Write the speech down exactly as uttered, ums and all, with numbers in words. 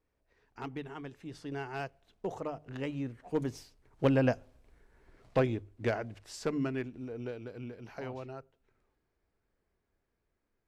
عم بنعمل فيه صناعات أخرى غير خبز ولا لا؟ طيب قاعد بتسمن الحيوانات